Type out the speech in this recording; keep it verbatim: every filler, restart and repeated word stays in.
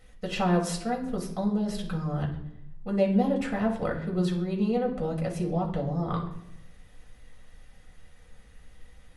The child's strength was almost gone when they met a traveler who was reading in a book as he walked along.